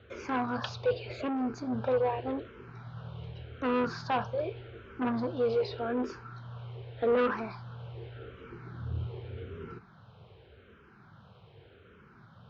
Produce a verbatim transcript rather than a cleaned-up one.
I'll speak a sentence in Blue Dragon. And we'll start it. One of the easiest ones. And now here.